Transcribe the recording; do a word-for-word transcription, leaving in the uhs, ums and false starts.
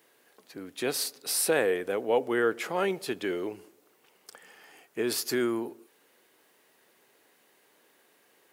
to just say that what we're trying to do is to